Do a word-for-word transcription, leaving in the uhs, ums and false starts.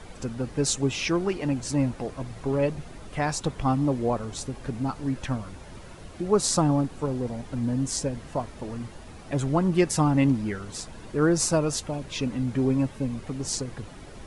that this was surely an example of bread cast upon the waters that could not return. He was silent for a little, and then said thoughtfully, "As one gets on in years, there is satisfaction in doing a thing for the sake of it.